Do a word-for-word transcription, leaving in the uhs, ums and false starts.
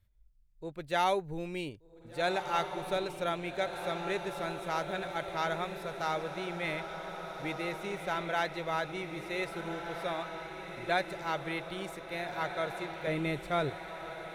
उपजाउ भूमि, जल आ कुशल श्रमिकक समृद्ध संसाधन अठारहम शताब्दीमे विदेशी साम्राज्यवादी विशेष रूपसँ डच आ ब्रिटिशकेँ आकर्षित कयने छल।